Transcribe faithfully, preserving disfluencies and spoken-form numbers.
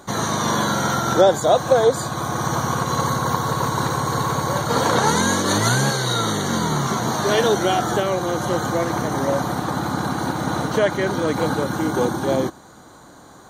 Revs up first. Idle drops down and then it starts running kind of rough. Check engine, I come down too, but yeah.